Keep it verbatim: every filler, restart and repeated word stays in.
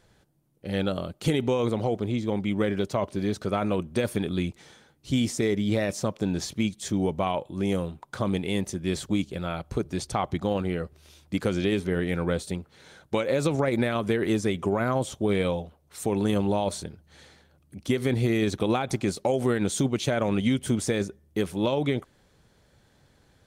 And uh, Kenny Bugs, I'm hoping he's going to be ready to talk to this, because I know definitely he said he had something to speak to about Liam coming into this week. And I put this topic on here because it is very interesting. But as of right now, there is a groundswell for Liam Lawson. Given his Galacticus over in the super chat on the YouTube says, if Logan